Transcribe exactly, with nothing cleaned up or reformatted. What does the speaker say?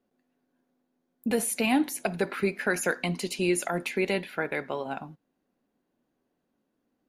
The stamps of the precursor entities are treated further below.